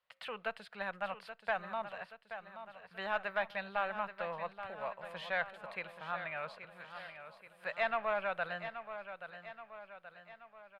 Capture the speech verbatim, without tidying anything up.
trodde att det skulle hända något spännande. spännande. Vi hade verkligen larmat och hållit på och försökt få till förhandlingar och så. För en av våra röda linjer.